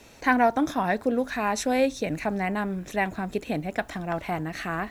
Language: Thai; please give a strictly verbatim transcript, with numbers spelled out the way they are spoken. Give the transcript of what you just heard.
ทางเราต้องขอให้คุณลูกค้าช่วยเขียนคำแนะนำแสดงความคิดเห็นให้กับทางเราแทนนะคะ